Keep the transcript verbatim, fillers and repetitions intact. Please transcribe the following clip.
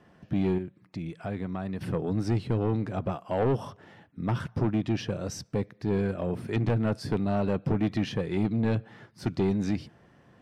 Die allgemeine Verunsicherung, aber auch machtpolitische Aspekte auf internationaler politischer Ebene, zu denen sich